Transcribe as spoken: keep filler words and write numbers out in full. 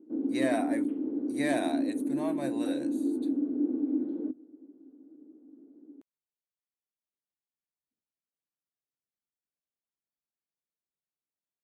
Yeah, I yeah, it's been on my list.